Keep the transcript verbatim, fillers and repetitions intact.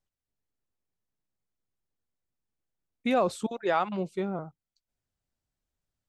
فيها قصور يا عم وفيها.